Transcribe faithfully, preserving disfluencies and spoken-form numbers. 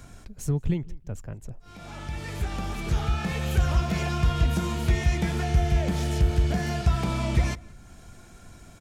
So klingt das Ganze.